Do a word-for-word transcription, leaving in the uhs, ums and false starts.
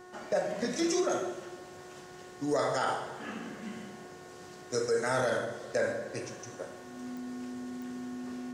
dan kejujuran. Dua K, kebenaran dan kejujuran.